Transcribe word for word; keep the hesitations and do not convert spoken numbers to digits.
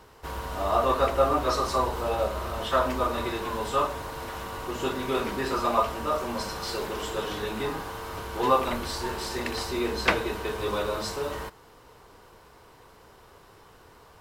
Адвокаттардың кассациялық шағымдарына келетін болсақ, көрсетілген бес азаматтың да қылмыстық ісі дұрыс дәрежеленген. Олардың істеген іс-әрекеттеріне байланысты